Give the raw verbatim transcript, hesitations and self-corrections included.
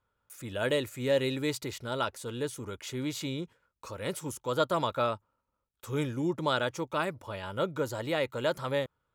Philadelphia railway स्टेशनालागसल्ल्या सुरक्षेविशीं खरेंच हुसको जाता म्हाका. थंय लुटमाराच्यो कांय भयानक गजाली आयकल्यात हांवें.